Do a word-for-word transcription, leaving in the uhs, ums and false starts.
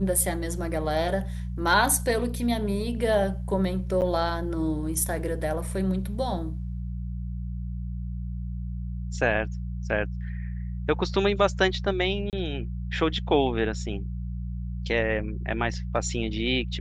ainda se é a mesma galera, mas pelo que minha amiga comentou lá no Instagram dela, foi muito bom. Certo, certo. Eu costumo ir bastante também em show de cover, assim, que é, é mais facinho de ir,